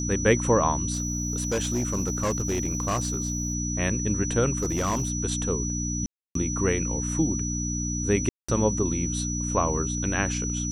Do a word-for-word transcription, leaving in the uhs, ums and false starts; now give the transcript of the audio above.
They beg for alms, especially from the cultivating classes, and in return for the alms bestowed, usually grain or food, they get some of the leaves, flowers, and ashes.